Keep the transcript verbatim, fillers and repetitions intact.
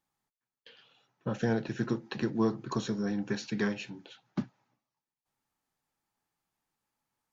I found it difficult to get work because of the investigations.